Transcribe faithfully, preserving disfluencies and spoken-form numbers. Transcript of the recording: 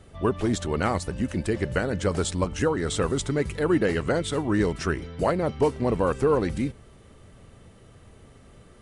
We're pleased to announce that you can take advantage of this luxurious service to make everyday events a real treat. Why not book one of our thoroughly detailed